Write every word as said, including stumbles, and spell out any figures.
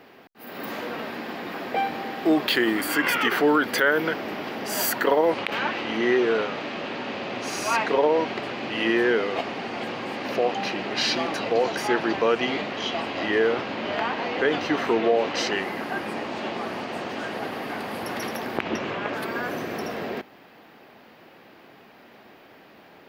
Okay, sixty-four ten, ska, yeah, ska, yeah, fucking shit hawks everybody, yeah, thank you for watching.